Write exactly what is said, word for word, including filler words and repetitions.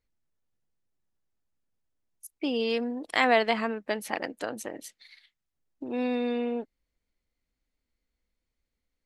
Sí, a ver, déjame pensar entonces. Mm,